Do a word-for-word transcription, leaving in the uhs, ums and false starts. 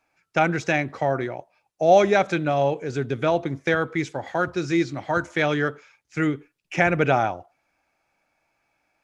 to understand cardio. All you have to know is they're developing therapies for heart disease and heart failure through cannabidiol.